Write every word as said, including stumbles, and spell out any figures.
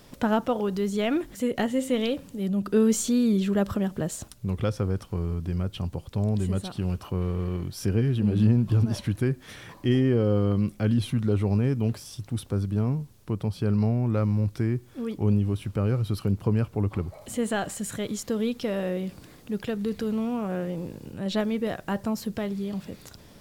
Par rapport au deuxième, c'est assez serré et donc eux aussi ils jouent la première place. Donc là ça va être euh, des matchs importants, des c'est matchs ça. qui vont être euh, serrés j'imagine, bien ouais. disputés. Et euh, à l'issue de la journée, donc si tout se passe bien, potentiellement la montée oui. au niveau supérieur et ce serait une première pour le club. C'est ça, ce serait historique. Euh, le club de Thonon euh, n'a jamais atteint ce palier en fait.